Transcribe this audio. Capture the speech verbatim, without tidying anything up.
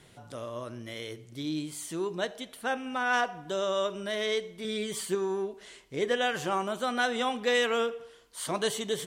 Donnez dix sous, ma petite femme m'a donné dix sous, et de l'argent nous en avions guère, sans dessus dessous.